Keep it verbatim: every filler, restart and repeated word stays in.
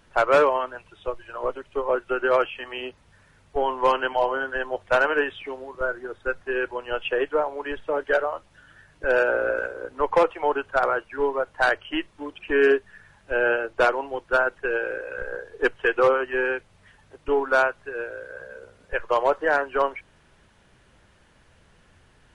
خبر آن انتصاب جناب دکتر حاجی‌زاده هاشمی به عنوان معاون محترم رئیس جمهور و ریاست بنیاد شهید و اموری سالگران نکاتی مورد توجه و تاکید بود که در اون مدت ابتدای دولت اقداماتی انجام شد